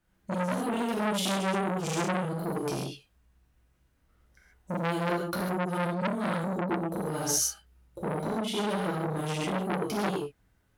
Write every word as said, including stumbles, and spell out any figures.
Omukazi ajwaire ekooti, omwihangwe harimu obukubaasa kwonka omushaija naguma ajwaire ekooti ye.